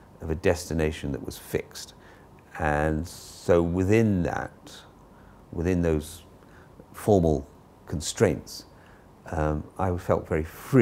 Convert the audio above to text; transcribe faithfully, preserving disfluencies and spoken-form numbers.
of a destination that was fixed. And so within that, within those formal constraints, um, I felt very free.